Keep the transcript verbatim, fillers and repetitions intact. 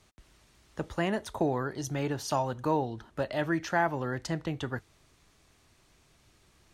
The planet's core is made of solid gold, but every traveler attempting to recover